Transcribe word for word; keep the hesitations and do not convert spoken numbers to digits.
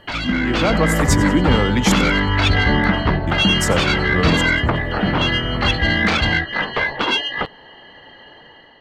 Я двадцать третьего июня лично лица